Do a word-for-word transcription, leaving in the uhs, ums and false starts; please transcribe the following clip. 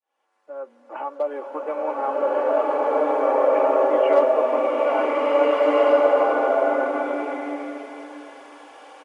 هم برای خودمون هم برای ایجاد بکنیم.